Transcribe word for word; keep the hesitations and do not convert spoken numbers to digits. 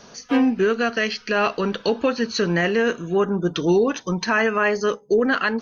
Bürgerrechtler und Oppositionelle wurden bedroht und teilweise ohne Anklage